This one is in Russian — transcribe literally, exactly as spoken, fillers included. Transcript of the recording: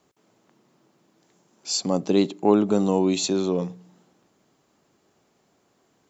смотреть ольга новый сезон